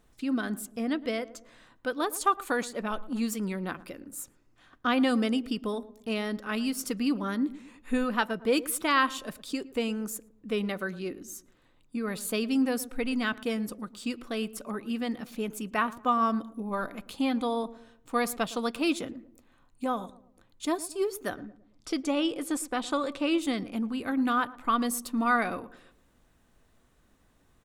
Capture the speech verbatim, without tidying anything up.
few months in a bit, but let's talk first about using your napkins. I know many people, and I used to be one, who have a big stash of cute things they never use. You are saving those pretty napkins or cute plates or even a fancy bath bomb or a candle for a special occasion. Y'all, just use them. Today is a special occasion, and we are not promised tomorrow.